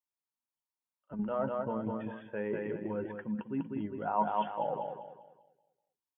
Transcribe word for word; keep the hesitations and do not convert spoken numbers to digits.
I'm not going to say it was completely Ralph's fault.